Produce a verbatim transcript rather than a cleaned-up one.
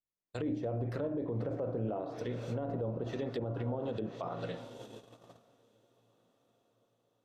Richard crebbe con tre fratellastri, nati da un precedente matrimonio del padre.